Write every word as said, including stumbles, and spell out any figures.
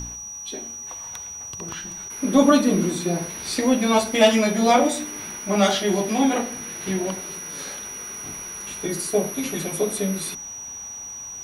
Добрый день, друзья! Сегодня у нас пианино Беларусь. Мы нашли вот номер, и вот четыреста сорок тысяч восемьсот семьдесят.